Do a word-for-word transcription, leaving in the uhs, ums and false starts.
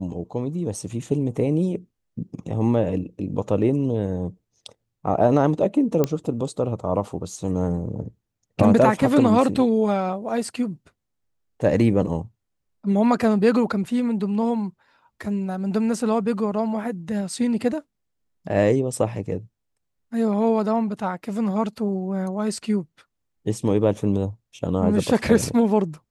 وكوميدي، بس في فيلم تاني هما ال- البطلين. آه، انا متأكد انت لو شفت البوستر هتعرفه، بس ما او كان بتاع هتعرف حتى كيفن هارت الممثلين. و... وايس كيوب. تقريبا اه. اما هما كانوا بيجروا، كان في من ضمنهم، كان من ضمن الناس اللي هو بيجروا وراهم واحد صيني كده. ايوه صح كده. ايوه هو ده بتاع كيفن هارت و... وايس كيوب. اسمه ايه بقى الفيلم ده عشان انا عايز مش ابقى فاكر اتفرج اسمه عليه؟ برضه.